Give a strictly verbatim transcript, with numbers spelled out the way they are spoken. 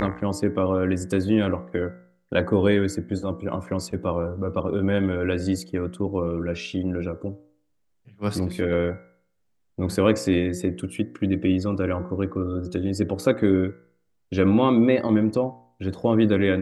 influencés par euh, les États-Unis, alors que la Corée, eux, c'est plus impl- influencé par, euh, bah, par eux-mêmes, euh, l'Asie, ce qui est autour, euh, la Chine, le Japon. Je vois ce que Donc, tu veux dire. euh, donc c'est vrai que c'est, c'est tout de suite plus dépaysant d'aller en Corée qu'aux États-Unis. C'est pour ça que j'aime moins, mais en même temps, j'ai trop envie d'aller à